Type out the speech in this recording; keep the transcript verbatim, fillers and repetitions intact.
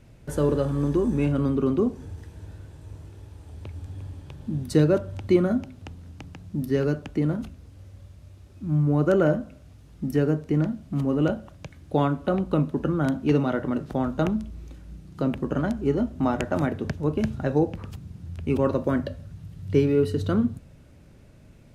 ಎರಡು ಸಾವಿರದ ಹನ್ನೊಂದು ಮೇ ಹನ್ನೊಂದರಂದು ಜಗತ್ತಿನ ಜಗತ್ತಿನ ಮೊದಲ ಜಗತ್ತಿನ ಮೊದಲ ಕ್ವಾಂಟಮ್ ಕಂಪ್ಯೂಟರ್ನ ಇದು ಮಾರಾಟ ಮಾಡಿತು. ಕ್ವಾಂಟಮ್ ಕಂಪ್ಯೂಟರ್ನ ಇದು ಮಾರಾಟ ಮಾಡಿತು. Okay, I hope you got the point. T wave system